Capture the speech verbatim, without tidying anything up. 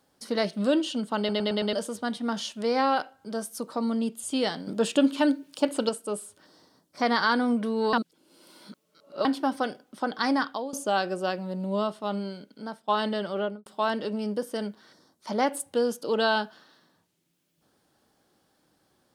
vielleicht wünschen von dem, dem, dem, dem, ist es manchmal schwer, das zu kommunizieren. Bestimmt kenn, kennst du das, das, keine Ahnung, du manchmal von, von einer Aussage, sagen wir nur, von einer Freundin oder einem Freund irgendwie ein bisschen verletzt bist oder